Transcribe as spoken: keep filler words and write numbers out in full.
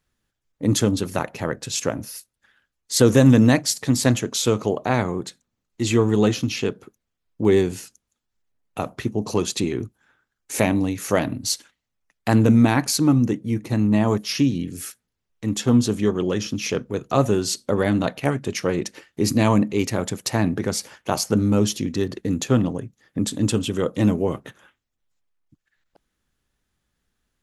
in terms of that character strength. So then the next concentric circle out is your relationship with uh, people close to you, family, friends. And the maximum that you can now achieve in terms of your relationship with others around that character trait is now an eight out of ten, because that's the most you did internally in, in terms of your inner work.